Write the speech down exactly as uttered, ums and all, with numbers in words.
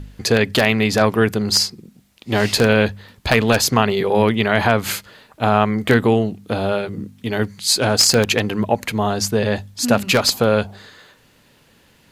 to game these algorithms, you know, to pay less money, or, you know, have um, Google, uh, you know, uh, search engine optimize their stuff mm. just for